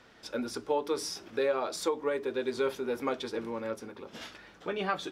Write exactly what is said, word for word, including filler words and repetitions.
And the supporters, they are so great that they deserve it as much as everyone else in the club. When you have